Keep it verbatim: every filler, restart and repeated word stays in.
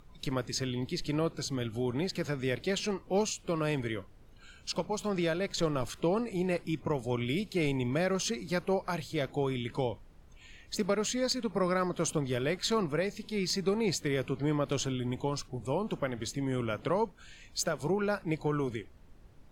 κύμα της ελληνικής κοινότητας της Μελβούρνης και θα διαρκέσουν ως τον Νοέμβριο. Σκοπός των διαλέξεων αυτών είναι η προβολή και η ενημέρωση για το αρχαιακό υλικό. Στην παρουσίαση του προγράμματος των διαλέξεων βρέθηκε η συντονίστρια του Τμήματος Ελληνικών Σπουδών του Πανεπιστημίου Λατρόμπ, Σταυρούλα Νικολούδη.